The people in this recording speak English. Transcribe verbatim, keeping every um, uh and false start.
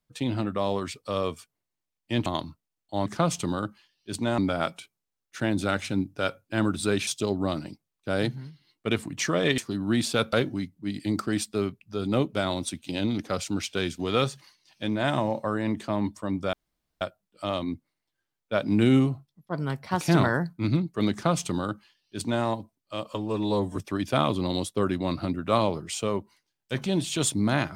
fourteen hundred dollars of income on customer is now that transaction, that amortization still running. Okay. Mm-hmm. But if we trade, we reset that, we, we increase the, the note balance again, the customer stays with us. And now our income from that, that, um, that new from the customer, mm-hmm, from the customer is now a, a little over three thousand, almost three thousand one hundred dollars. So again, it's just math.